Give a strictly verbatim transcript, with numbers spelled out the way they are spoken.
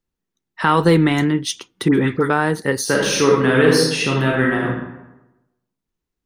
How they managed to improvise at such short notice she'll never know.